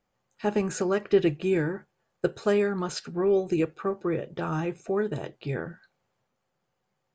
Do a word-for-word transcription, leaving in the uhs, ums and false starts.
Having selected a gear, the player must roll the appropriate die for that gear.